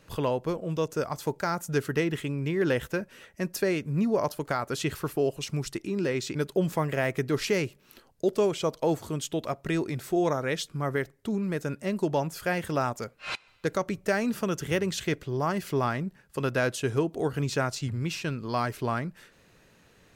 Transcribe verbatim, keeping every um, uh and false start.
opgelopen omdat de advocaat de verdediging neerlegde en twee nieuwe advocaten zich vervolgens moesten inlezen in het omvangrijke dossier. Otto zat overigens tot april in voorarrest, maar werd toen met een enkelband vrijgelaten. De kapitein van het reddingsschip Lifeline van de Duitse hulporganisatie Mission Lifeline